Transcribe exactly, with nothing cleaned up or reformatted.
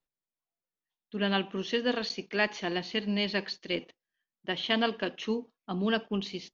Durant el procés de reciclatge l'acer n'és extret, deixant el catxú amb una consistència